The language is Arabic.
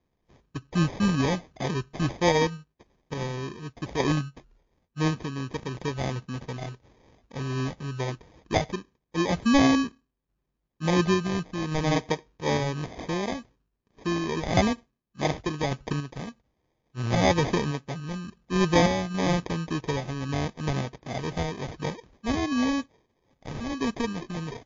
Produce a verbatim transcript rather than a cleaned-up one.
الكيفية أو اتصال التصعيد ممكن ينتقل كذلك مثلا البول، لكن الأثنين موجودين في مناطق محصورة في العالم ما راح تلقاها بكل مكان. هذا شيء مطمن إذا ما كنت تلعب مناطق هذه الأسباب. ثانيا هذا كنا احنا